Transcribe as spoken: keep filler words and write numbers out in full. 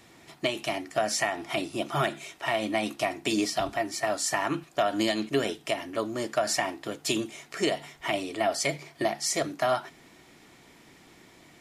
ในการก่อสร้างให้เรียบร้อยภายในกลางปีสองพันยี่สิบสามต่อเนื่องด้วยการลงมือก่อสร้างตัวจริงเพื่อให้แล้วเสร็จและเชื่อมต่อ